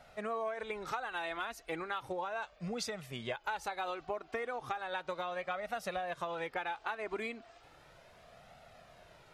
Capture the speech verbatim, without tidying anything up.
De nuevo Erling Haaland, además, en una jugada muy sencilla. Ha sacado el portero, Haaland la ha tocado de cabeza, se la ha dejado de cara a De Bruyne.